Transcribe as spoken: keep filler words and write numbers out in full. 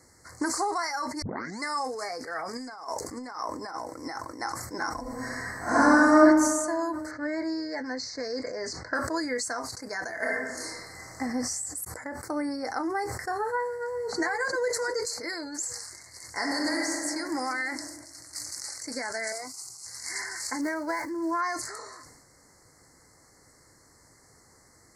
Nicole by O P S. No way, girl. No, no, no, no, no, no. Oh, it's so pretty, and the shade is Purple Yourself Together. And it's purpley. Oh my gosh. Now I don't know which one to choose. And then there's two more together. And they're Wet n Wild.